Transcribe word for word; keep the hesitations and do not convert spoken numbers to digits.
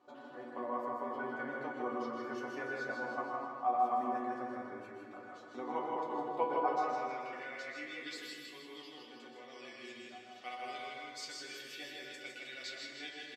En colaboración con los ayuntamientos, pues los servicios sociales se abocan a la familia que está en atención ciudadana. Luego hemos puesto un tope máximo de alquiler asequible de sesenta y dos por metro cuadrado de vivienda para poder ser beneficiaria de este alquiler asequible.